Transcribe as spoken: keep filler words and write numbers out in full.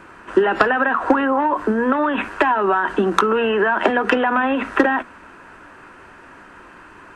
La palabra juego no estaba incluida en lo que la maestra